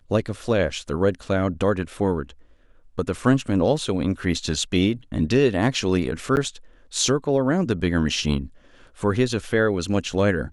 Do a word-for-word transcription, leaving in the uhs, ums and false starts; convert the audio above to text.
Like a flash, the red cloud darted forward. But the Frenchman also increased his speed and did actually, at first, circle around the bigger machine, for his affair was much lighter.